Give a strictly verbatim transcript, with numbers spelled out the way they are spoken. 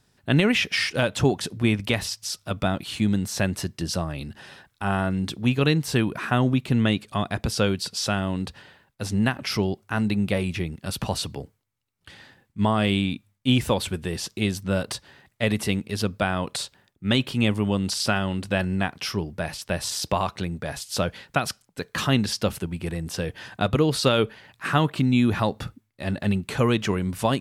And Nirish uh, talked with guests about human-centered design, and we got into how we can make our episodes sound as natural and engaging as possible. My ethos with this is that editing is about making everyone sound their natural best, their sparkling best. So that's the kind of stuff that we get into. Uh, but also, how can you help and, and encourage or invite